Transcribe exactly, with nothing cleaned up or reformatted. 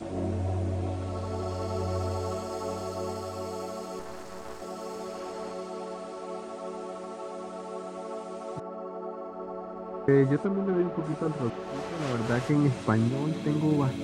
Eh, yo también le doy un poquito al traductor, la verdad que en español tengo bastante